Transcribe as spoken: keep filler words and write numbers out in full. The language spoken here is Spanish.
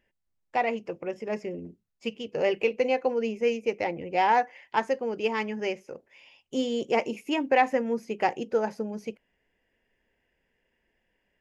carajito, por decirlo así, un chiquito, del que él tenía como dieciséis, diecisiete años, ya hace como diez años de eso. Y, y, y siempre hace música y toda su música